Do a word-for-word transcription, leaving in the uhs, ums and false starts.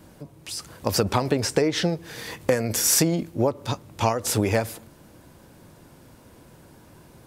of the pumping station and see what parts we have